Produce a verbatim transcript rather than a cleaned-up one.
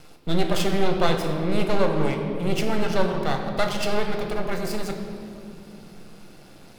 но не пошевелил пальцем, ни головой, и ничего не держал в руках. А также человек, на котором произносили